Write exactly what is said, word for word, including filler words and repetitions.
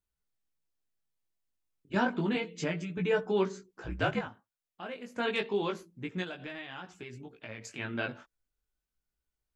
यार तूने chat GPT का कोर्स खरीदा क्या? अरे इस तरह के कोर्स दिखने लग गए हैं आज फेसबुक एड्स के अंदर।